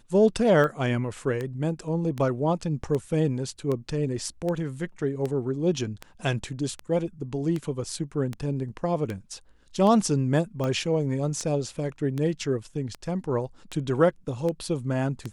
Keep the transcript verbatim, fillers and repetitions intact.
Voltaire, I am afraid, meant only by wanton profaneness to obtain a sportive victory over religion and to discredit the belief of a superintending providence. Johnson meant by showing the unsatisfactory nature of things temporal to direct the hopes of man to